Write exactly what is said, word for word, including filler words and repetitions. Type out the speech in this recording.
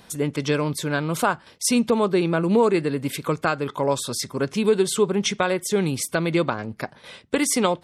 presidente Geronzi un anno fa, sintomo dei malumori e delle difficoltà del colosso assicurativo e del suo principale azionista Mediobanca. Per il Sinotto